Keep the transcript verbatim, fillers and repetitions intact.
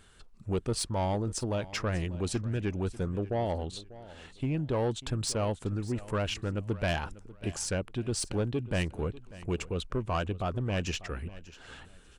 with a small and select train, was admitted within the walls. He indulged himself in the refreshment of the bath, accepted a splendid banquet, which was provided by the magistrate,